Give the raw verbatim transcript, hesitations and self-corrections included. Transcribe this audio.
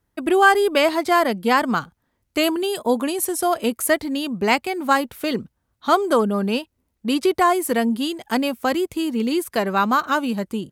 ફેબ્રુઆરી બે હજાર અગિયારમાં, તેમની ઓગણીસસો એકસઠની black and white film hmm દોનોને digitise, રંગીન અને ફરીથી રિલીઝ કરવામાં આવી હતી.